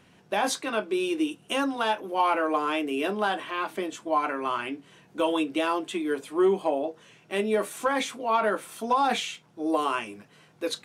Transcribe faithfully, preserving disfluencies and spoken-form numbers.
That's going to be the inlet water line, the inlet half-inch water line going down to your through hole, and your freshwater flush line that's